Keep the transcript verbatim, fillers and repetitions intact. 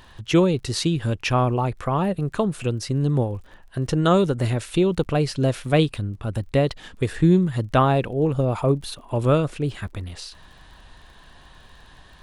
Joy to see her childlike pride and confidence in them all, and to know that they have filled the place left vacant by the dead with whom had died all her hopes of earthly happiness.